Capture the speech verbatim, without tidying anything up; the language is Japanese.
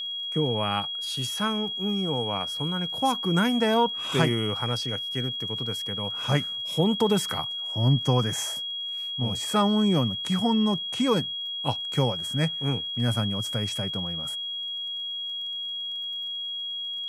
今日は資産運用はそんなに怖くないんだよっていう話が聞けるってことですけど、はい、本当ですか？本当です。もう資産運用の基本の木をあ今日はですね、うん、皆さんにお伝えしたいと思います。